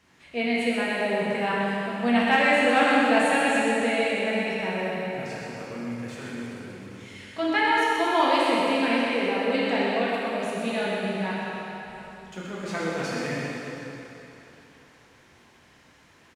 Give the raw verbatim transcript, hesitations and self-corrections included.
en el semanario de búsqueda. Buenas tardes, Eduardo, un placer recibirte en esta tarde. Gracias por la invitación. Contanos cómo ves el tema este de la vuelta al golf como disciplina olímpica. Yo creo que es algo trascendente.